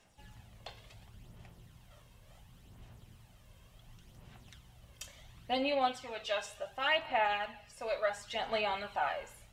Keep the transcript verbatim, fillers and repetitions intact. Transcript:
Then you want to adjust the thigh pad so it rests gently on the thighs.